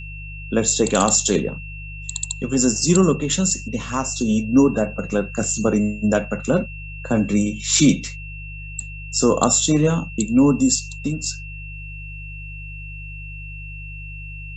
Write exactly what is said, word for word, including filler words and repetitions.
let's take Australia. If it's a zero locations, it has to ignore that particular customer in that particular country sheet. So Australia, ignore these things.